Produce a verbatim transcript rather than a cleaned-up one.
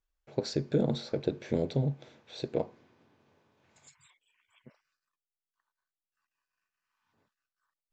Je crois que c'est peu, hein, ce serait peut-être plus longtemps, je sais pas.